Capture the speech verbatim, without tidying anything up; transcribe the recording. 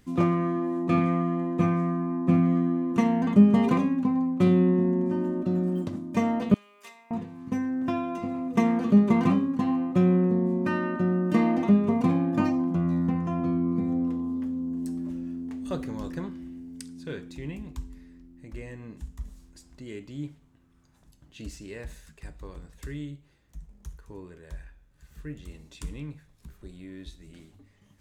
Welcome, welcome. So, tuning, again, D A D, G C F, Kappa three, call it a Phrygian tuning. If we use the